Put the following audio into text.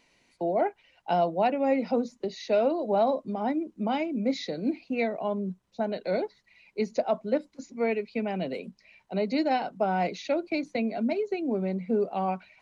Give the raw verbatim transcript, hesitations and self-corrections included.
for. Uh, why do I host this show? Well, my, my mission here on planet Earth is to uplift the spirit of humanity. And I do that by showcasing amazing women who are